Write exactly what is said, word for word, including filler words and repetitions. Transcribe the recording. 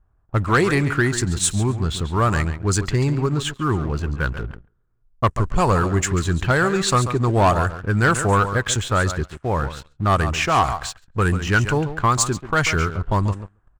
A great increase in the smoothness of running was attained when the screw was invented. A propeller which was entirely sunk in the water and therefore exercised its force, not in shocks, but in gentle, constant pressure upon the